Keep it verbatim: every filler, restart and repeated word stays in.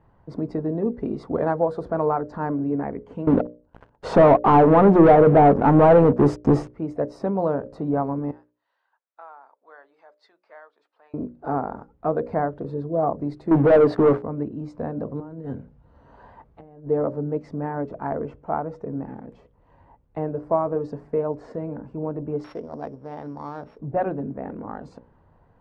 Takes me to the new piece, where, and I've also spent a lot of time in the United Kingdom. So I wanted to write about, I'm writing at this, this piece that's similar to Yellowman, uh, where you have two characters playing uh, other characters as well. These two brothers who are from the East End of London, and they're of a mixed marriage, Irish Protestant marriage. And the father is a failed singer. He wanted to be a singer like Van Morrison, better than Van Morrison.